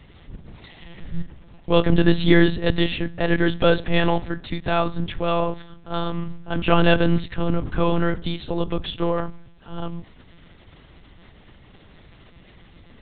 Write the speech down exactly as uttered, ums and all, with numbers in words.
Welcome to this year's edition Editor's Buzz panel for two thousand twelve. Um, I'm John Evans, co-owner of Diesel, a bookstore. Um,